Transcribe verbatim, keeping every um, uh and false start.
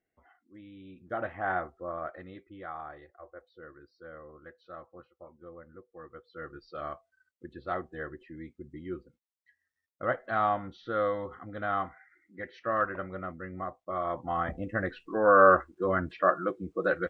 we gotta have uh, an A P I, a web service. So let's uh, first of all go and look for a web service uh, which is out there, which we could be using. All right, um, so I'm gonna get started. I'm gonna bring up uh, my Internet Explorer, go and start looking for that web